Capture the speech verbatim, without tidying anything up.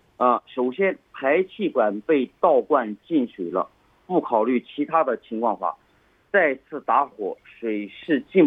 啊，首先排气管被倒灌进水了，不考虑其他的情况下，再次打火，水是进